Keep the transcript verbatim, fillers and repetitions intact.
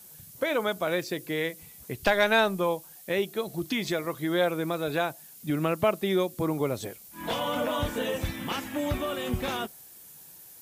Pero me parece que está ganando eh, y con justicia el rojiverde, más allá de un mal partido, por un gol a cero. Más fútbol en casa.